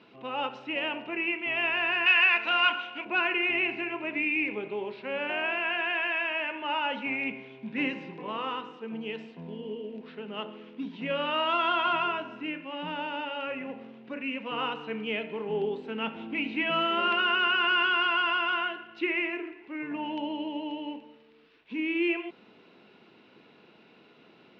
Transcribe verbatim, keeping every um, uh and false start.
По всем приметам болит любви в душе моей. Без вас мне скучно, я зеваю, при вас мне грустно, я терплю. И